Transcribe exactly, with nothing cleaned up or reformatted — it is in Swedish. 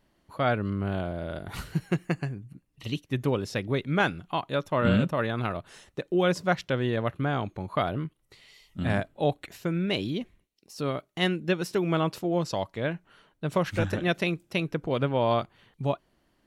skärm uh, riktigt dålig segway. Men ja, jag tar, mm. jag tar det igen här då. Det årets värsta vi har varit med om på en skärm. Mm. Uh, och för mig så en, det stod mellan två saker. Den första t- jag tänk, tänkte på det var vad